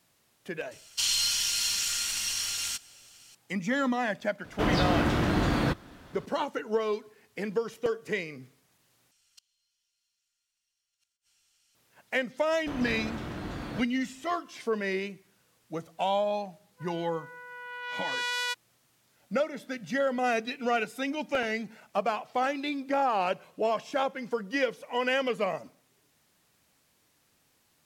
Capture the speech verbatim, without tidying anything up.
today. In Jeremiah chapter twenty-nine, the prophet wrote in verse thirteen, "And find me when you search for me with all your heart." Notice that Jeremiah didn't write a single thing about finding God while shopping for gifts on Amazon.